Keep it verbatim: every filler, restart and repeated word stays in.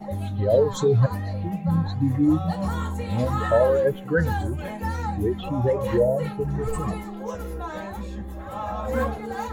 We also have Stephen's disease and R S Granger, which he had drawn from the tent.